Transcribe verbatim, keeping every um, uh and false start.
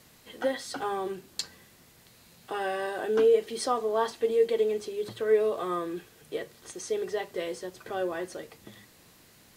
this. Um, uh, I mean, if you saw the last video getting into U tutorial, um, yeah, it's the same exact day, so that's probably why it's like